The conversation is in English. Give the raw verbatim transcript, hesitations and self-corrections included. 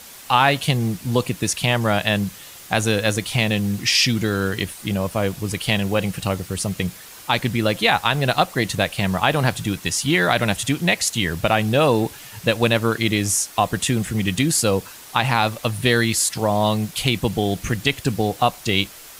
I can look at this camera and as a as a Canon shooter, if you know, if I was a Canon wedding photographer or something, I could be like, yeah, I'm going to upgrade to that camera. I don't have to do it this year. I don't have to do it next year. But I know that whenever it is opportune for me to do so, I have a very strong, capable, predictable update